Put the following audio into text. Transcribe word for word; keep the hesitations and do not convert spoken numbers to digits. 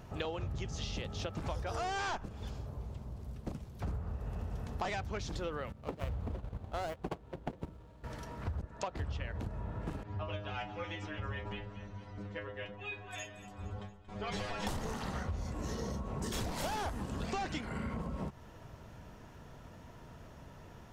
No one gives a shit. Shut the fuck up. Ah! I got pushed into the room. Okay. Alright. Fuck your chair. I'm gonna die. One of these are gonna rape me. Okay, we're good. Don't ah! Fucking!